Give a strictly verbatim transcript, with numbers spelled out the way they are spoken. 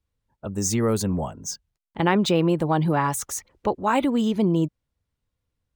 of the zeros and ones. And I'm Jamie, the one who asks, but why do we even need